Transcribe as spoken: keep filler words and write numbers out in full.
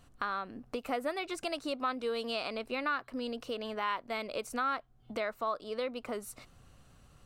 Um, because then they're just going to keep on doing it. And if you're not communicating that, then it's not their fault either, because